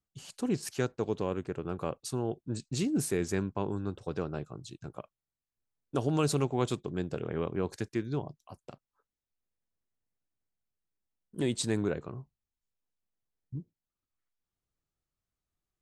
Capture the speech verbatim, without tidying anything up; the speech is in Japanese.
一人付き合ったことはあるけど、なんか、その、じ人生全般云々とかではない感じ。なんか、なほんまにその子がちょっとメンタルが弱弱くてっていうのはあった。いや、一年ぐらいかな。ん